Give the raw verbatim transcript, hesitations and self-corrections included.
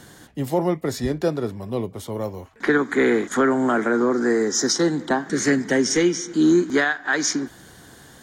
informa el presidente Andrés Manuel López Obrador. Creo que fueron alrededor de sesenta, sesenta y seis y ya hay cinco.